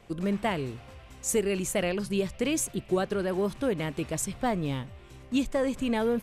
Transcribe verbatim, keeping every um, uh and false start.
Salud Mental. Se realizará los días tres y cuatro de agosto en Atecas, España, y está destinado a